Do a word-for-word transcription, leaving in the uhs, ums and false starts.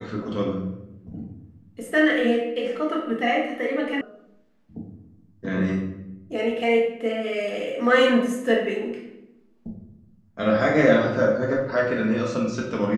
في القطار ده؟ استنى، هي الكتب بتاعتها تقريبا كانت، يعني ايه؟ يعني كانت مايند disturbing. انا حاجه يعني فا- فاكر حاجه كده ان هي اصلا ست مريضه